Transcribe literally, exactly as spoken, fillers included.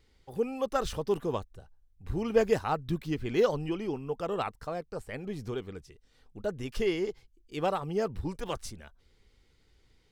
জঘন্যতার সতর্কবার্তা! ভুল ব্যাগে হাত ঢুকিয়ে ফেলে অঞ্জলি অন্য কারুর রাত খাওয়া একটা স্যান্ডউইচ ধরে ফেলেছে। ওটা দেখে এবার আমি আর ভুলতে পারছি না।